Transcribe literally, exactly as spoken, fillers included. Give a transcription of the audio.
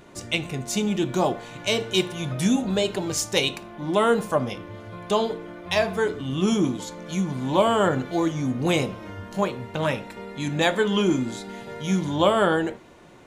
and continue to go. And if you do make a mistake, learn from it. Don't ever lose. You learn or you win. Point blank. You never lose. You learn